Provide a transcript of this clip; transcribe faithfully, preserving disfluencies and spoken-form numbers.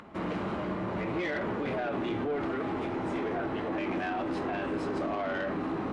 And here we have the boardroom. You can see we have people hanging out, and this is our